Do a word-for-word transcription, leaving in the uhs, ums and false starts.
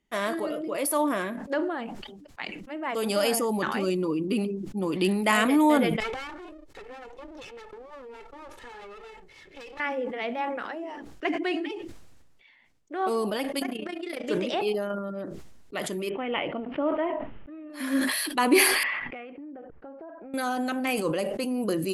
Hả, của của e ét ô hả? Đúng rồi, bạn mấy bài Tôi cũng nhớ uh, e ét ô một nổi. thời nổi đình nổi đình đám để, luôn. Để, để đám thực ra là nhóm nhạc nào cũng là có một thời mà hiện nay thì lại đang nổi uh, Blackpink đấy, đúng không? Ừ, Blackpink thì Blackpink với lại chuẩn bê tê ét bị uh, lại chuẩn bị quay lại concert đấy. Ừ. Bà biết cái concert uh, năm nay của Blackpink bởi vì